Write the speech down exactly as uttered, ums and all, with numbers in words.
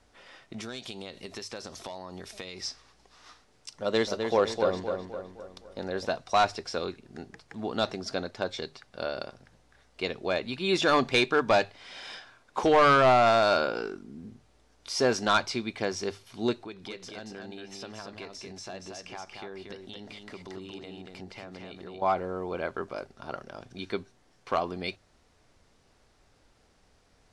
drinking it, it just doesn't fall on your face. Oh, there's oh, a there's core stone, stone, and there's that plastic, so nothing's going to touch it, uh, get it wet. You can use your own paper, but core uh, says not to, because if liquid gets, gets underneath, underneath, somehow, somehow gets, gets inside, inside this cap, cap here, the ink, ink could bleed and, and contaminate, contaminate your water or whatever, but I don't know. You could probably make